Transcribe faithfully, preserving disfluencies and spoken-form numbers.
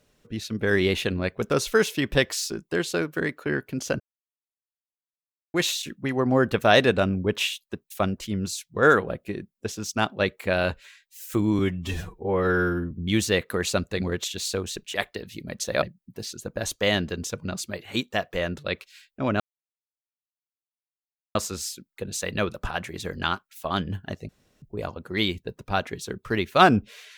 be some variation. Like with those first few picks, there's a very clear consensus. Wish we were more divided on which the fun teams were. Like it, this is not like uh, food or music or something where it's just so subjective. You might say, oh, this is the best band, and someone else might hate that band. Like no one else is going to say, no, the Padres are not fun. I think we all agree that the Padres are pretty fun.